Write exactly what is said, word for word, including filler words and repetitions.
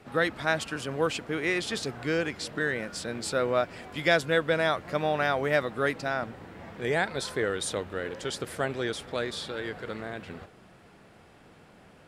great pastors and worship people. It's just a good experience. And so uh, if you guys have never been out, come on out. We have a great time. The atmosphere is so great. It's just the friendliest place uh, you could imagine.